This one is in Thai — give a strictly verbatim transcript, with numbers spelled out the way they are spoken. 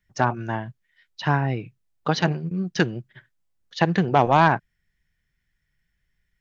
จำนะใช่ก็ฉันถึงฉันถึงแบบว่า